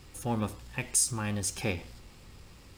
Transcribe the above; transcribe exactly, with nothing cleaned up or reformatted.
form of x minus k.